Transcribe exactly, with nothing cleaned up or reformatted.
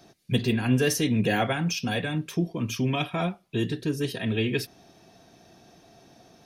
Mit den ansässigen Gerbern, Schneidern, Tuch- und Schuhmacher bildete sich ein reges